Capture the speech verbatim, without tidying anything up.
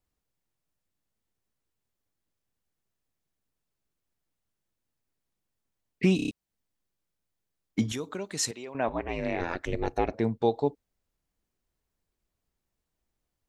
Sí, yo creo que sería una buena idea aclimatarte un poco